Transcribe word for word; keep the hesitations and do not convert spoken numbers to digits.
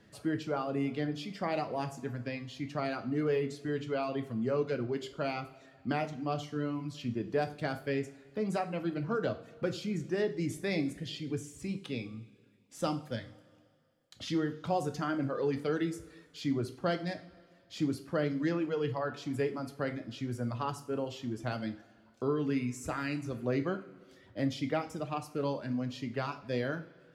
spirituality again, and she tried out lots of different things. She tried out New Age spirituality, from yoga to witchcraft, magic mushrooms. She did death cafes, things I've never even heard of. But she did these things because she was seeking something. She recalls a time in her early thirties. She was pregnant. She was praying really, really hard. She was eight months pregnant, and she was in the hospital. She was having early signs of labor. And she got to the hospital, and when she got there,